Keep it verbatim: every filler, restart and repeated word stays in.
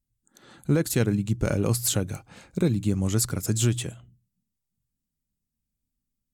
Lekcja religii kropka pe el ostrzega. Religia może skracać życie.